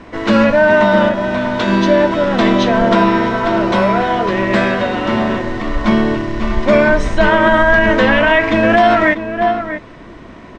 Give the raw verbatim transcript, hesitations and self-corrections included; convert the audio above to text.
First sign that I could have